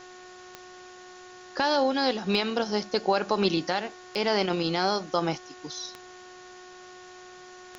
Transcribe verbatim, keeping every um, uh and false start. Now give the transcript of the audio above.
Cada uno de los miembros de este cuerpo militar era denominado "domesticus".